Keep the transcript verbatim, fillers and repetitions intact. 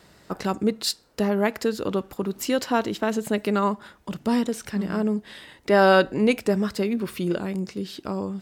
ich glaube, mit directed oder produziert hat, ich weiß jetzt nicht genau, oder beides, keine mhm. Ahnung. Der Nick, der macht ja über viel eigentlich auch.